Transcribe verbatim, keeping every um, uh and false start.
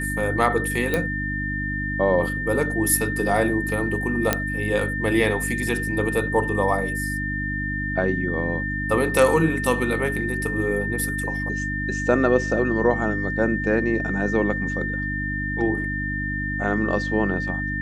في معبد فيلة، اه. واخد بالك، والسد العالي والكلام ده كله، لا هي مليانة، وفي جزيرة النباتات برضو لو عايز. ايوه، اه. طب انت قول لي، طب الأماكن اللي انت ب- نفسك اس- تروحها. اس- استنى بس قبل ما نروح على مكان تاني، انا عايز اقول لك مفاجأة. قول. انا من اسوان يا صاحبي.